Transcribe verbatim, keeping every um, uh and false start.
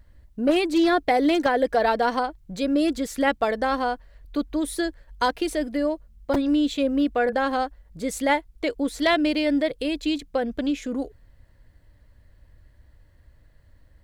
में जि'यां पैह्‌लें गल्ल करा दा हा जे में जिसलै पढ़दा हा तो तुस आक्खी सकदे ओ पंञमी छेमीं पढ़दा हा जिसलै ते उसलै मेरे अंदर एह् चीज पनपनी शुरू